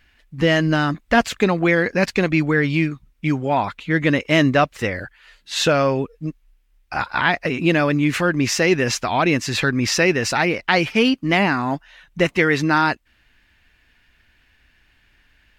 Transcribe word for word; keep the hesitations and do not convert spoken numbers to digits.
then um, that's going to where that's going to be where you you walk. You're going to end up there. So I, you know, and you've heard me say this, the audience has heard me say this. I, I hate now that there is not